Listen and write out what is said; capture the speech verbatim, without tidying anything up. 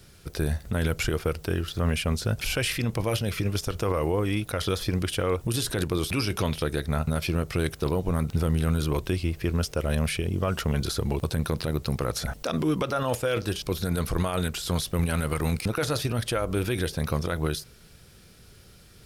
najlepszej oferty już dwa miesiące. Sześć firm, poważnych firm wystartowało i każda z firm by chciała uzyskać, bo to jest duży kontrakt jak na, na firmę projektową, ponad dwa miliony złotych i firmy starają się i walczą między sobą o ten kontrakt, o tą pracę. Tam były badane oferty, czy pod względem formalnym, czy są spełniane warunki. No każda z firm chciałaby wygrać ten kontrakt, bo jest